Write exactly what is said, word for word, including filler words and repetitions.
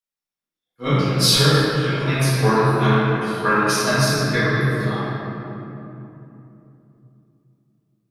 Both conserve heat and store the fibers for an extensive period of time.